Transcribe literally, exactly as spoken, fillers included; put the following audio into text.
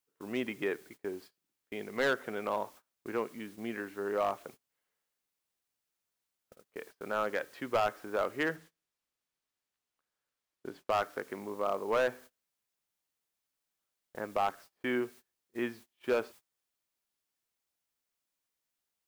for me to get, because being American and all, we don't use meters very often. Okay, so now I got two boxes out here. This box I can move out of the way. And box two is just